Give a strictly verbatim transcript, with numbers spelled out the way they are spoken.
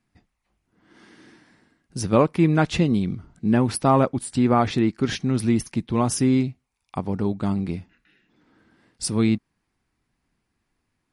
S velkým nadšením neustále uctívá Šrí Kršnu z lístky tulasí a vodou Gangy. Svojí